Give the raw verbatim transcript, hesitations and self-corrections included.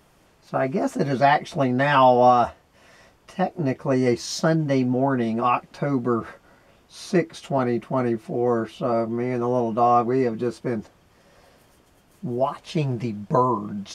So I guess it is actually now uh, technically a Sunday morning, October sixth, twenty twenty-four. So me and the little dog, we have just been watching the birds.